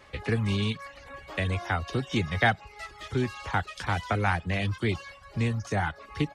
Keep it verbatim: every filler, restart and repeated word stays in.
เรื่องนี้แต่ในข่าวธุรกิจนะครับพืชผักขาดตลาดในอังกฤษเนื่องจากพิษ